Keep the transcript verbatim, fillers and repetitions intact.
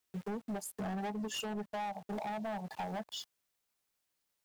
البيت، بس يعني باخد الشغل بتاعه على طول قاعدة ومبتحركش.